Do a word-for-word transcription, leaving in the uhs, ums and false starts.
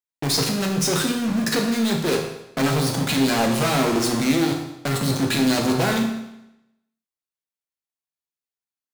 נוספים לנו צרכים מתקדמים יותר. אנחנו זקוקים לאהבה או לזוגיות, אנחנו זקוקים לעבודה.